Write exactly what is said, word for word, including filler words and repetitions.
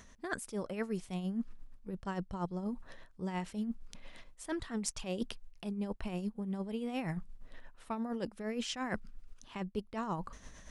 "Not steal everything," replied Pablo, laughing. "Sometimes take, and no pay when nobody there. Farmer look very sharp. Have big dog."